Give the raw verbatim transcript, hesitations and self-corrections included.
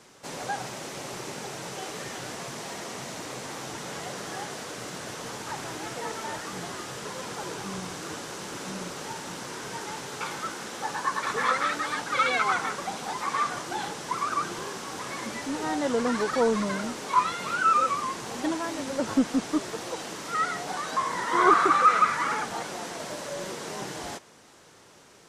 Nalulunggo ko mo. Ano ba nalulunggo?